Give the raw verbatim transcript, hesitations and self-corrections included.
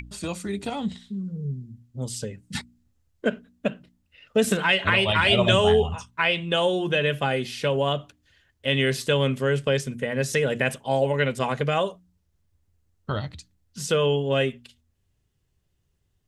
feel free to come. We'll see. Listen, I I, like, I, I know like I know that if I show up and you're still in first place in fantasy, like that's all we're gonna talk about. Correct. So like